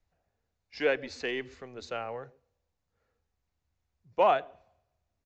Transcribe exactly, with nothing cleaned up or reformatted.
Should I be saved from this hour? But